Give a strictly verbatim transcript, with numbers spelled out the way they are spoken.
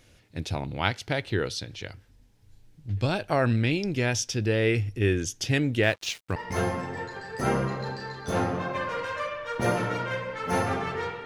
and tell them Wax Pack Hero sent you. But our main guest today is Tim Getch from...